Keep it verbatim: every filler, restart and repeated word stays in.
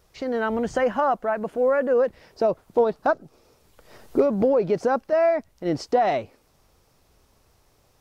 And I'm going to say hup right before I do it. So, boys, hup. Good boy, gets up there and then stay.